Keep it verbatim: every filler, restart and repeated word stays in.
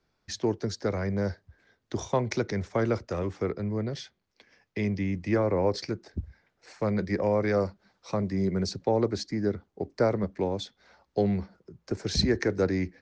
stortingsterreine toeganklik en veilig te hou vir inwoners. En die D A raadslid van die area gaan die munisipale bestuurder op terme plaas om te verseker dat die